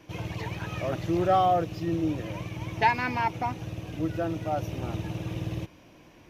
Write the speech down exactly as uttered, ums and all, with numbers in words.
और चूड़ा और चीनी है। क्या नाम है आपका? गुजन पासवान।